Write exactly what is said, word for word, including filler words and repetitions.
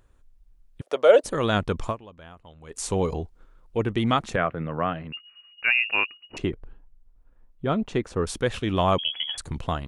If the birds are allowed to puddle about on wet soil, or to be much out in the rain, tip. Young chicks are especially liable to this complaint.